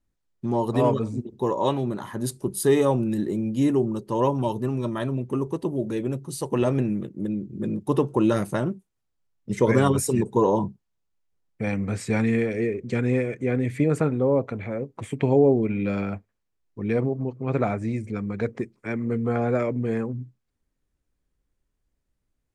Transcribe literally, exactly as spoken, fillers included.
هم واخدينه اه بقى من بز... القرآن ومن أحاديث قدسية ومن الإنجيل ومن التوراة، هم واخدينه مجمعينه من كل الكتب وجايبين القصة كلها من من من الكتب كلها، فاهم؟ مش واخدينها فاهم بس بس من القرآن. فاهم بس يعني يعني يعني في مثلا اللي هو كان ح- قصته هو وال... واللي هي م- مرات العزيز لما جت م- ما... لا،